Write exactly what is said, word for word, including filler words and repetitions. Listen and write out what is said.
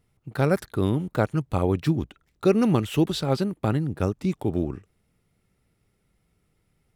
غلط کٲم کرنہٕ باوجود کٔر نہٕ منصوبہٕ سازن پنٕنۍ غلطی قبول۔